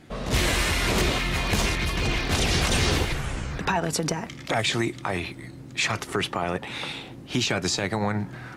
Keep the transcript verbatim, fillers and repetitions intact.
The pilots are dead. Actually, I shot the first pilot. He shot the second one.